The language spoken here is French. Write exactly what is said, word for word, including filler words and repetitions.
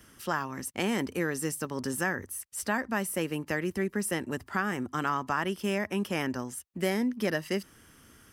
flowers, and irresistible desserts. Start by saving thirty-three percent with Prime on all body care and candles. Then get a fifty